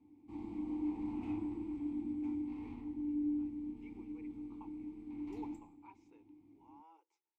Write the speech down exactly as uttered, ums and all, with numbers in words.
He was ready to cock it. Your thought. I said, what?